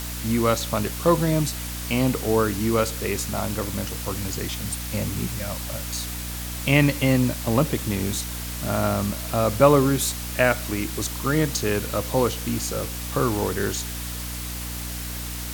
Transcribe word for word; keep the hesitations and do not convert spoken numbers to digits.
U S-funded programs and or U S-based non-governmental organizations and media outlets. And in Olympic news, um, a Belarus athlete was granted a Polish visa per Reuters